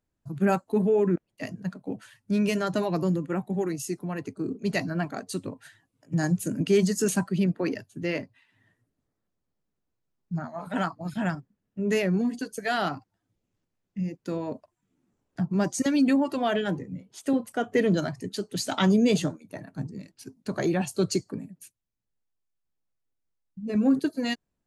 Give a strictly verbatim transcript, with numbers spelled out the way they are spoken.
ブラックホールみたいな、なんかこう、人間の頭がどんどんブラックホールに吸い込まれていくみたいな、なんかちょっと、なんつうの、芸術作品っぽいやつで、まあ、わからん、わからん。で、もう一つが、えっと、あ、まあ、ちなみに両方ともあれなんだよね。人を使ってるんじゃなくて、ちょっとしたアニメーションみたいな感じのやつとか、イラストチックのやつ。で、もう一つね、